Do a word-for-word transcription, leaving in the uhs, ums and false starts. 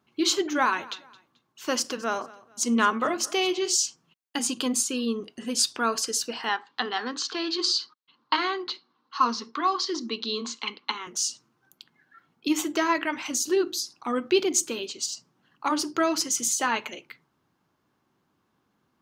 You should write, first of all, the number of stages. As you can see in this process we have eleven stages, and how the process begins and ends. If the diagram has loops or repeated stages, or the process is cyclic.